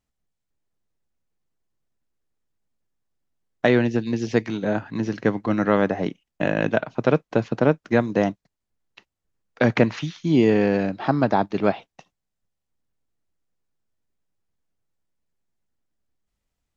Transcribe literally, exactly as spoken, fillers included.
ايوه، نزل نزل سجل، آه، نزل جاب الجون الرابع، ده حقيقي. آه، لا، فترات فترات جامده يعني. آه، كان في آه، محمد عبد الواحد.